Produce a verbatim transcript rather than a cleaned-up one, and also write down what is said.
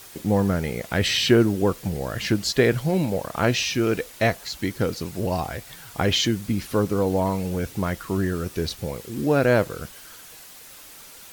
more money. I should work more. I should stay at home more. I should X because of Y. I should be further along with my career at this point. Whatever.